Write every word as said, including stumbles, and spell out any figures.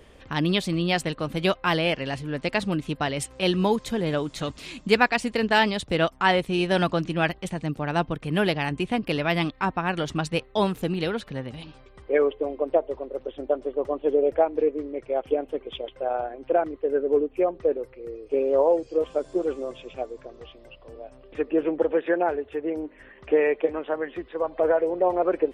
a niños y niñas del concello a leer en las bibliotecas municipales, El Moucho Leroucho. Lleva casi treinta años, pero ha decidido no continuar esta temporada porque no le garantizan que le vayan a pagar los más de once mil euros que le deben. Eu estou en contacto con representantes do Concello de Cambre, dime que a fianza que xa está en trámite de devolución, pero que, que outros facturas non se sabe cando se nos cobrar. Se ti es un profesional e che din que, que non saben se che van pagar ou non, a ver que